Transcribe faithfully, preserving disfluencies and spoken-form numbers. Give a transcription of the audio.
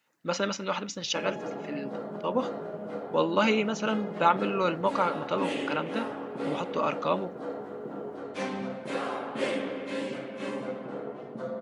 مثلًا مثلًا لو واحد مثلًا شغال في المطابخ، والله مثلًا باعمل له الموقع المطابخ والكلام ده، وباحط أرقامه